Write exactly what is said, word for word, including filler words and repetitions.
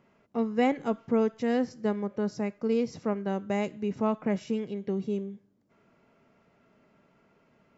a van approaches the motorcyclist from the back before crashing into him